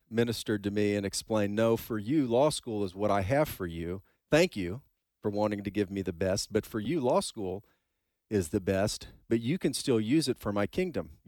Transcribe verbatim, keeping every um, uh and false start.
ministered to me and explained, no, for you, law school is what I have for you. Thank you for wanting to give me the best, but for you, law school is the best, but you can still use it for my kingdom.